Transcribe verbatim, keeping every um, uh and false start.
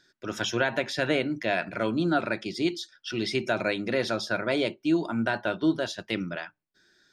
Professorat excedent que, reunint els requisits, sol·licita el reingrés al servei actiu amb data d'u de setembre.